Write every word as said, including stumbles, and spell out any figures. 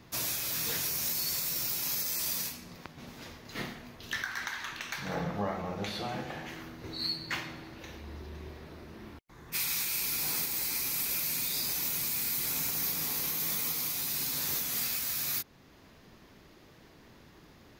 Run on this side.